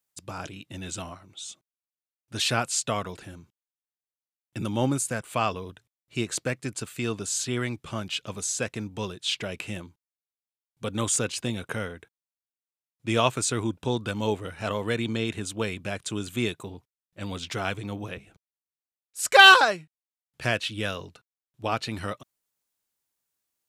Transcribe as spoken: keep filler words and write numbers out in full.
body in his arms. The shot startled him. In the moments that followed, he expected to feel the searing punch of a second bullet strike him. But no such thing occurred. The officer who'd pulled them over had already made his way back to his vehicle and was driving away. "Sky!" Patch yelled, watching her